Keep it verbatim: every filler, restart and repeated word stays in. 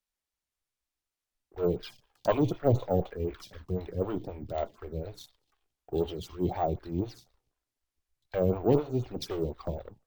which I'm going to press Alt eight and bring everything back for this. We'll just rehide these. And what is this material called?